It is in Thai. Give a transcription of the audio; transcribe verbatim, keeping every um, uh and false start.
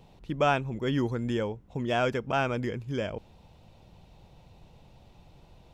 ที่บ้านผมก็อยู่คนเดียวผมย้ายออกจากบ้านมาเดือนที่แล้ว